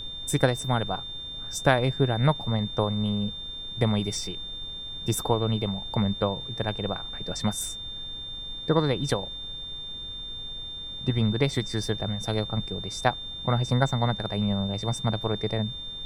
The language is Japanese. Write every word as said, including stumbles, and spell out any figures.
追加で質問あれば、スター F 欄のコメントにでもいいですし、ディスコードにでもコメントをいただければ回答します。ということで以上、リビングで集中するための作業環境でした。この配信が参考になった方、いいねをお願いします。またフォローいただいて